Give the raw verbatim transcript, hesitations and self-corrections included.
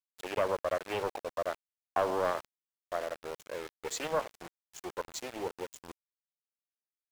conseguir agua para riego como para agua para los eh, vecinos, su domicilio y en su